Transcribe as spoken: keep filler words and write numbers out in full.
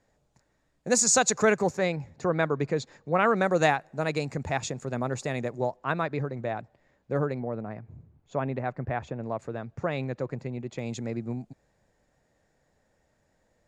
And this is such a critical thing to remember, because when I remember that, then I gain compassion for them, understanding that, well, I might be hurting bad. They're hurting more than I am. So I need to have compassion and love for them, praying that they'll continue to change and maybe